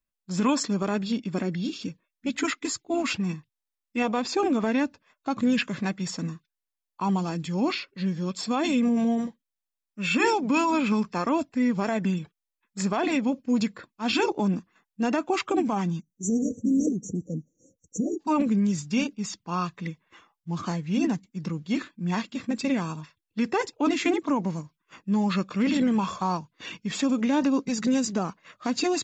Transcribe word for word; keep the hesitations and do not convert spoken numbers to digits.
Взрослые воробьи и воробьихи — печушки скучные, и обо всем говорят, как в книжках написано. А молодежь живет своим умом. Жил-был желторотый воробей. Звали его Пудик, а жил он над окошком бани, за верхним наличником, в теплом гнезде из пакли, маховинок и других мягких материалов. Летать он еще не пробовал, но уже крыльями махал и все выглядывал из гнезда. Хотелось